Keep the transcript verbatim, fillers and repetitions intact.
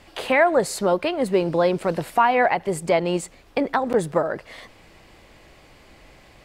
Careless smoking is being blamed for the fire at this Denny's in Eldersburg.